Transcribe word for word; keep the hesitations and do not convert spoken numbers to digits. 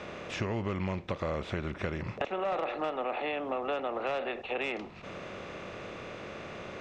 شعوب المنطقة سيد الكريم. بسم الله الرحمن الرحيم. مولانا الغالي الكريم،